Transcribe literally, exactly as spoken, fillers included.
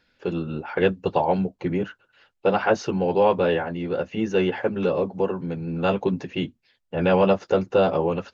في الحاجات بتعمق كبير. فانا حاسس الموضوع بقى يعني بقى فيه زي حمل اكبر من اللي انا كنت فيه. يعني وانا في تالتة او انا في